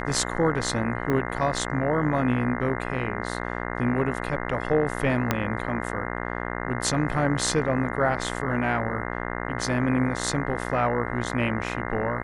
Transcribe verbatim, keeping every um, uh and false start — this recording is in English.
This courtesan, who had cost more money in bouquets than would have kept a whole family in comfort, would sometimes sit on the grass for an hour, examining the simple flower whose name she bore.